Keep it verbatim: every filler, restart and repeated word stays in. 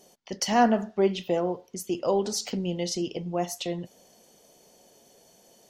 The town of Bridgeville is the oldest community in western